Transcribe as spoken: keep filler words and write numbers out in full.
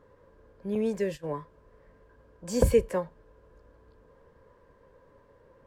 Nuit de juin, dix-sept ans.